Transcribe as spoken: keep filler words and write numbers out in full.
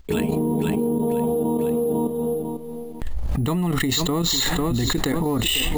Domnul Hristos, de câte ori